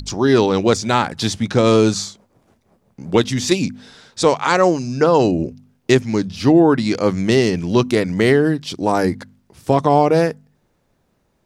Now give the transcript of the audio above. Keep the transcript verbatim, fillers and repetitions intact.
what's real and what's not just because what you see. So I don't know if majority of men look at marriage like fuck all that,